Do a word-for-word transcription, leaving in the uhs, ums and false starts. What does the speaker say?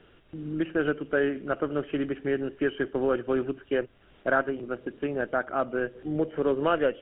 Myślę, że tutaj na pewno chcielibyśmy jednym z pierwszych powołać wojewódzkie rady inwestycyjne, tak aby móc rozmawiać